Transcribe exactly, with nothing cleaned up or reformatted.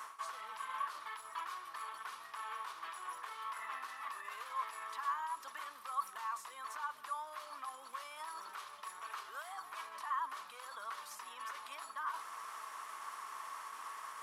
times have been rough now since I don't know when. Every time I get up, seems to get knocked.